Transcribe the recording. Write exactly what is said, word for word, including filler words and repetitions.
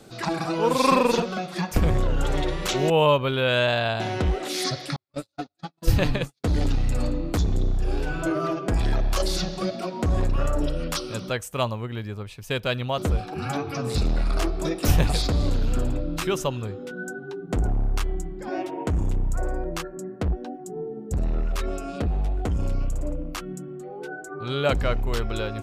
О, бля. Это так странно выглядит вообще. Вся эта анимация. Чё со мной? Ля какой, бля.